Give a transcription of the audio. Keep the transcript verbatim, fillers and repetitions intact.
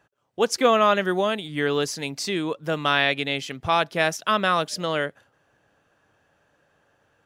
What's going on, everyone? You're listening to the My Aggie Nation podcast. I'm Alex Miller.